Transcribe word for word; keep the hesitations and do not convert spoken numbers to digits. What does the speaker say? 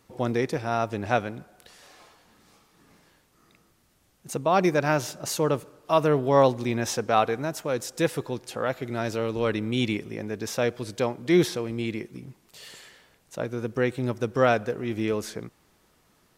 one day to have in heaven. It's a body that has a sort of otherworldliness about it, and that's why it's difficult to recognize our Lord immediately, and the disciples don't do so immediately. It's either the breaking of the bread that reveals him.